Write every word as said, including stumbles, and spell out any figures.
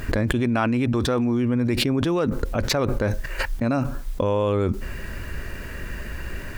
क्योंकि नानी की दो चार मूवी मैंने देखी है, मुझे वो अच्छा लगता है है ना। और